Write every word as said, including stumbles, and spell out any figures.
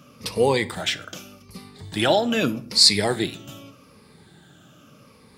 Toy Crusher, the all-new C R V.